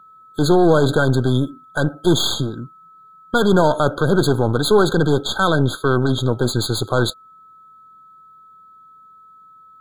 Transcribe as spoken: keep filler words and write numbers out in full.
is always going to be an issue. Maybe not a prohibitive one, but it's always going to be a challenge for a regional business as opposed